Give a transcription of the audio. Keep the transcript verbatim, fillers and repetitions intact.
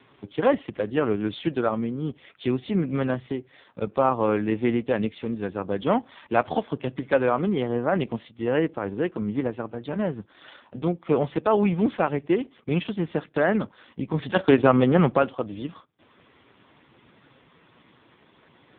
qui reste, c'est-à-dire le, le sud de l'Arménie, qui est aussi menacé euh, par euh, les velléités annexionnistes de l'Azerbaïdjan, la propre capitale de l'Arménie, Yerevan, est considérée par Israël comme une ville azerbaïdjanaise. Donc euh, on ne sait pas où ils vont s'arrêter, mais une chose est certaine, ils considèrent que les Arméniens n'ont pas le droit de vivre